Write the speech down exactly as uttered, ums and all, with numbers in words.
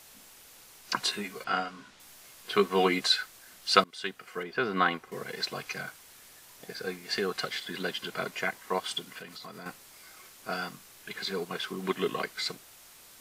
to um, to avoid some super freeze. There's a name for it. It's like a, it's a you see it'll touch these legends about Jack Frost and things like that, um, because it almost would look like some